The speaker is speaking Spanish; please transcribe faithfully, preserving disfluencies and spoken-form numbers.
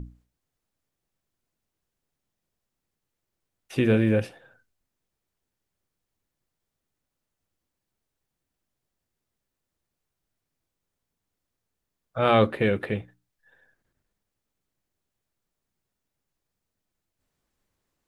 Sí, Adidas. Ah, ok, ok.